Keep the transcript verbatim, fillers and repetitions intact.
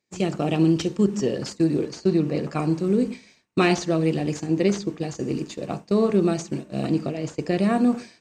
Cu am început studiul, studiul bel cantului, maestru Aurel Alexandrescu, clasă de liceu orator, maestru Nicolae Secăreanu,